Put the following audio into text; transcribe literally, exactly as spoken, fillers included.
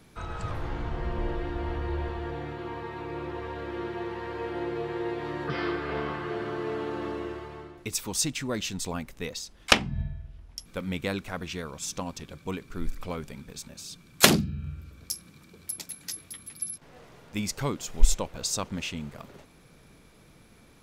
It's for situations like this that Miguel Caballero started a bulletproof clothing business. These coats will stop a submachine gun.